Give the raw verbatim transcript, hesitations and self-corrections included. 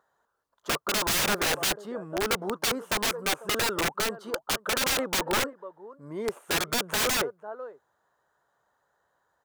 चक्रवाढ व्याजाची मूलभूतही समज नसलेल्या लोकांची आकडेवारी बघून मी सर्दच झालोय.